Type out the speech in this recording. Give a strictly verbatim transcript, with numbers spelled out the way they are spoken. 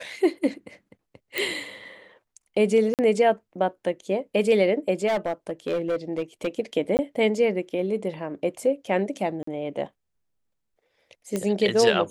Ecelerin Eceabat'taki, Ecelerin Eceabat'taki evlerindeki tekir kedi tenceredeki elli dirhem eti kendi kendine yedi. Sizin kedi Ece olmasın